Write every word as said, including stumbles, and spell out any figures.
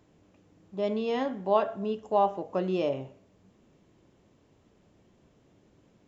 Danyelle bought Mee Kuah for Collier